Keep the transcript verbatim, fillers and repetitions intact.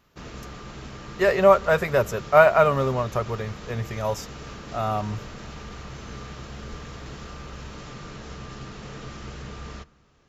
Yeah, you know what? I think that's it. I, I don't really want to talk about any, anything else. Um,